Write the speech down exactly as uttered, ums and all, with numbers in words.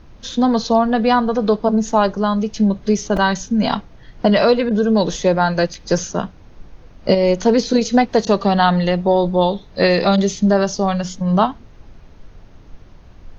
ama sonra bir anda da dopamin salgılandığı için mutlu hissedersin ya. Hani öyle bir durum oluşuyor bende açıkçası. Ee, tabii su içmek de çok önemli, bol bol. Ee, öncesinde ve sonrasında.